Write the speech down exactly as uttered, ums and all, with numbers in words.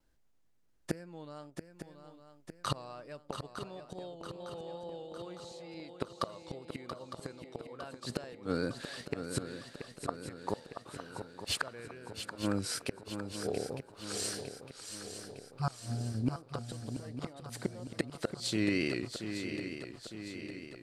でもなんかやっぱ僕もこう美味しいとか高級なお店のこうランチタイム結構惹かれるんですけど、なんかちょっと最近暑くなってきたし